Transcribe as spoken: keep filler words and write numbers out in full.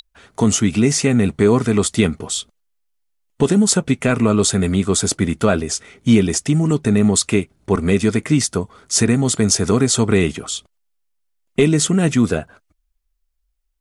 con su iglesia en el peor de los tiempos. Podemos aplicarlo a los enemigos espirituales, y el estímulo tenemos que, por medio de Cristo, seremos vencedores sobre ellos. Él es una ayuda